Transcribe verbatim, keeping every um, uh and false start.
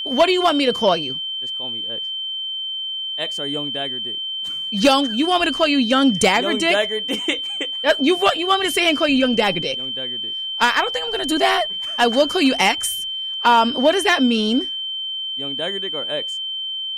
What do you want me to call you? Just call me X. X or Young Dagger Dick. Young, you want me to call you Young Dagger Young Dick? Young Dagger Dick. you, you want me to say and call you Young Dagger Dick? Young Dagger Dick. Uh, I don't think I'm going to do that. I will call you X. Um, what does that mean? Young Dagger Dick or X?